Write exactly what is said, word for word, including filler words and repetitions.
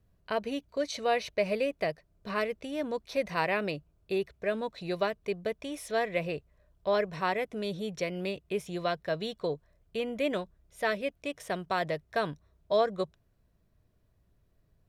अभी कुछ वर्ष पहले तक, भारतीय मुख्यधारा में, एक प्रमुख युवा तिब्बती स्वर रहे, और भारत में ही जन्मे इस युवा कवि को, इन दिनों, साहित्यिक संपादक कम, और गुप्त